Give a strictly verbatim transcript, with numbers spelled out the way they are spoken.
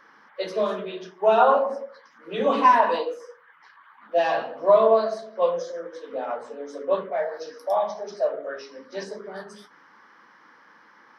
It's going to be twelve new habits that grow us closer to God. So there's a book by Richard Foster, Celebration of Disciplines.